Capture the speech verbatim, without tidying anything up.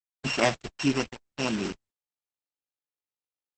of the Peter family.